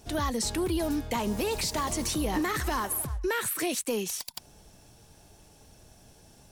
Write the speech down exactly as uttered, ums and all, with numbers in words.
Duales Studium, dein Weg startet hier. Mach was, mach's richtig.